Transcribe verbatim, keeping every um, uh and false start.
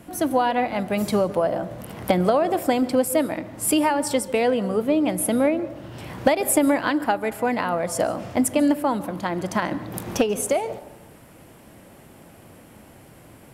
cups of water and bring to a boil. Then lower the flame to a simmer. See how it's just barely moving and simmering? Let it simmer uncovered for an hour or so, and skim the foam from time to time. Taste it.